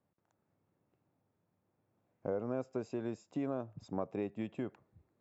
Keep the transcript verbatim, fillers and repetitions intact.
эрнесто селестино смотреть ютуб